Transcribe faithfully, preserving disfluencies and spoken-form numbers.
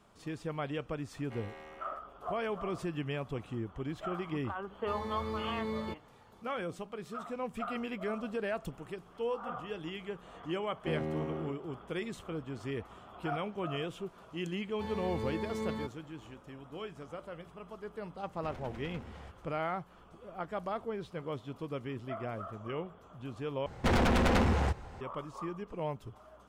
Se esse é Maria Aparecida. Qual é o procedimento aqui? Por isso que eu liguei. Mas o senhor não conhece? Não, eu só preciso que não fiquem me ligando direto, porque todo dia liga e eu aperto o, o três para dizer que não conheço e ligam de novo. Aí desta vez eu digitei o dois exatamente para poder tentar falar com alguém, para acabar com esse negócio de toda vez ligar, entendeu? Dizer logo Aparecida e pronto.